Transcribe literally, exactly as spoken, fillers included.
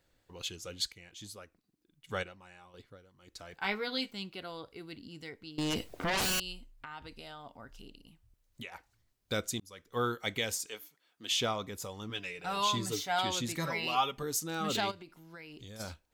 she is. I just can't. She's like right up my alley, right up my type. I really think it'll it would either be Rory, Abigail, or Katie. Yeah, that seems like. Or I guess if Michelle gets eliminated, oh, she's Michelle a, she's would she's be got great. a lot of personality. Michelle would be great. Yeah.